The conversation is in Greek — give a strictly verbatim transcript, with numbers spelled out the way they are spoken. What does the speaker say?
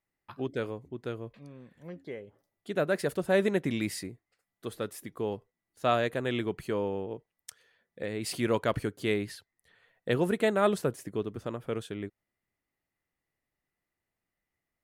Ούτε εγώ, ούτε εγώ. Mm, okay. Κοίτα, εντάξει, αυτό θα έδινε τη λύση, το στατιστικό. Θα έκανε λίγο πιο ε, ισχυρό κάποιο case. Εγώ βρήκα ένα άλλο στατιστικό το οποίο θα αναφέρω σε λίγο.